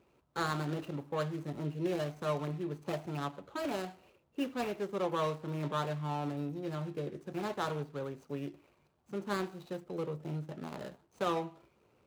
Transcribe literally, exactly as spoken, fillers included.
Um, I mentioned before he's an engineer, so when he was testing out the printer, he printed this little rose for me and brought it home, and, you know, he gave it to me, and I thought it was really sweet. Sometimes it's just the little things that matter. So